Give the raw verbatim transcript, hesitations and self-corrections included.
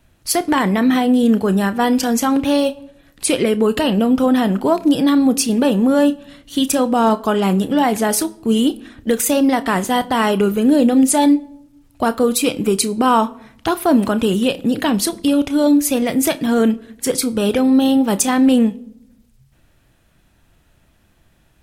Xuất bản năm hai nghìn của nhà văn Chon Song-tae. Chuyện lấy bối cảnh nông thôn Hàn Quốc những năm một nghìn chín trăm bảy mươi, khi trâu bò còn là những loài gia súc quý, được xem là cả gia tài đối với người nông dân. Qua câu chuyện về chú bò, tác phẩm còn thể hiện những cảm xúc yêu thương xen lẫn giận hờn giữa chú bé Dong-men và cha mình.